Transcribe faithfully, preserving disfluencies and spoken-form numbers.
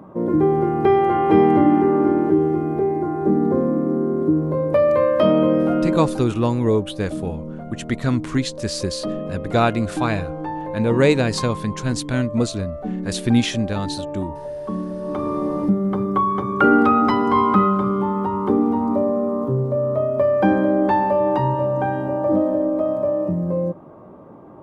Take off those long robes, therefore, which become priestesses and a beguiling fire, and array thyself in transparent muslin, as Phoenician dancers do.